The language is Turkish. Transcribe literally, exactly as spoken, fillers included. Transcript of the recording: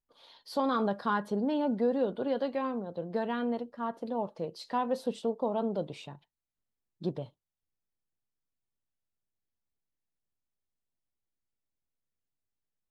Son anda katilini ya görüyordur ya da görmüyordur. Görenlerin katili ortaya çıkar ve suçluluk oranı da düşer gibi.